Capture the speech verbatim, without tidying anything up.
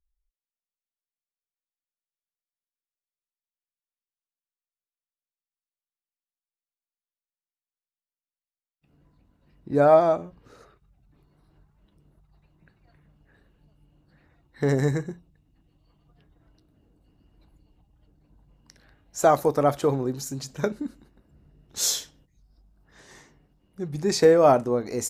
Ya. Sen fotoğrafçı olmalıymışsın cidden. Bir de şey vardı bak,